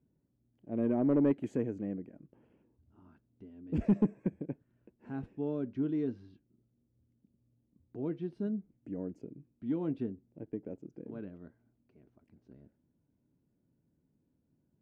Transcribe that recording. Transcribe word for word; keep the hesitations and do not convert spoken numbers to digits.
And I, I'm going to make you say his name again. Ah, oh, damn it. Half-boy Julius Borgesson? Bjornsson. Bjornsson. I think that's his name. Whatever. Can't fucking say it.